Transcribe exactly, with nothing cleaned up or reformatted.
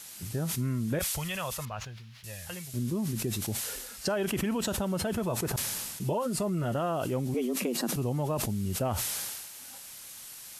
같아요. 음, 랩 본연의 어떤 맛을 좀 예. 살린 부분도 느껴지고. 자, 이렇게 빌보드 차트 한번 살펴봤고요. 먼 섬나라 영국의 유케이 차트로 넘어가 봅니다.